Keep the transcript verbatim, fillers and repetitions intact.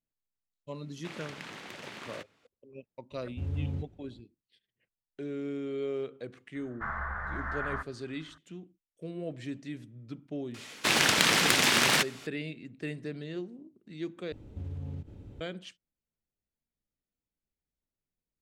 Só na digital. Ok. Ok, e diz-me uma coisa. Eh, é porque eu, eu planei fazer isto com o objetivo de depois. Imagina, juntei tri- trinta mil e eu quero antes